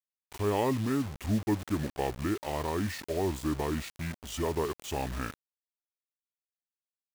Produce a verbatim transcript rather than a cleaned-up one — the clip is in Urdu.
خیال میں دھروپد کے مقابلے آرائش اور زیبائش کی زیادہ اقسام ہیں۔